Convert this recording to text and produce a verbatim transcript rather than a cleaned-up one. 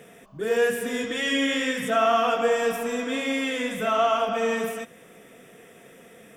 besimiza besimiza